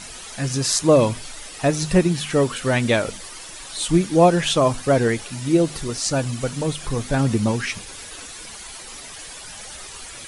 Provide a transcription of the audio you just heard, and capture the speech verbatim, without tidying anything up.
As the slow, hesitating strokes rang out, Sweetwater saw Frederick yield to a sudden but most profound emotion.